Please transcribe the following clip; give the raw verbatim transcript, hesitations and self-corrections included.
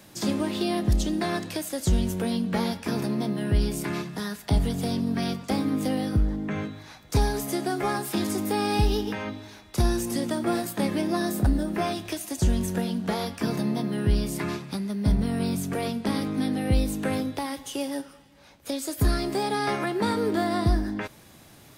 You were here but you're not, cause the drinks bring back all the memories of everything we've been through. Toast to the ones here today, toast to the ones that we lost on the way, cause the drinks bring back all the memories, and the memories bring back, memories bring back you. There's a time that I remember